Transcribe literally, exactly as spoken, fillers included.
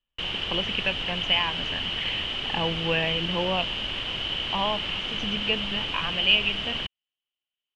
تخلصي الكتاب في كام ساعة مثلا، او اللي هو اه حسيتي دي بجد عملية جدا.